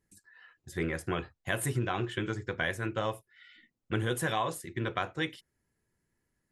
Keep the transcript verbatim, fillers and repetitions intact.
Deswegen erstmal herzlichen Dank, schön, dass ich dabei sein darf. Man hört es heraus, ich bin der Patrick.